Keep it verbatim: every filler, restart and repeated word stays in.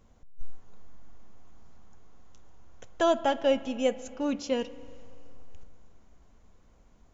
кто такой певец кучер